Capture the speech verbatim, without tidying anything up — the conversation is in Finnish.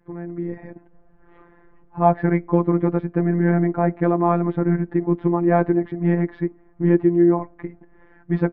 tuneen miehen. Haaksi rikkoutunut, jota sitten myöhemmin kaikkialla maailmassa ryhdyttiin kutsumaan jäätyneeksi mieheksi, vietiin New Yorkiin, missä